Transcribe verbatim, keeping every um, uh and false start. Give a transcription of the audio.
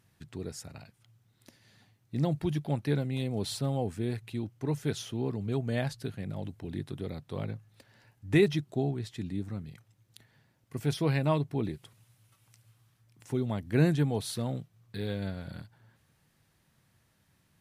Editora Saraiva. E não pude conter a minha emoção ao ver que o professor, o meu mestre, Reinaldo Polito, de oratória, dedicou este livro a mim. Professor Reinaldo Polito, foi uma grande emoção é,